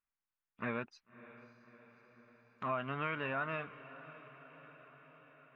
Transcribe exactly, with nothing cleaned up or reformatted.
Evet. Aynen öyle yani.